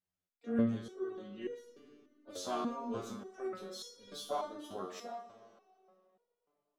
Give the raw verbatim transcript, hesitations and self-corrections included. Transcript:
During his early youth, Asano was an apprentice in his father's workshop.